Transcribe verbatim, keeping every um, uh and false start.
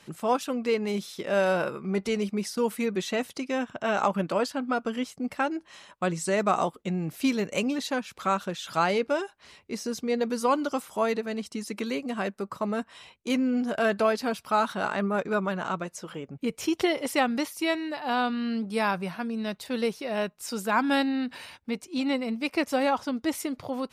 Forschung, den ich, äh, mit denen ich mich so viel beschäftige, äh, auch in Deutschland mal berichten kann, weil ich selber auch in viel in englischer Sprache schreibe, ist es mir eine besondere Freude, wenn ich diese Gelegenheit bekomme, in äh, deutscher Sprache einmal über meine Arbeit zu reden. Ihr Titel ist ja ein bisschen, ähm, ja, wir haben ihn natürlich äh, zusammen mit Ihnen entwickelt, soll ja auch so ein bisschen provozieren.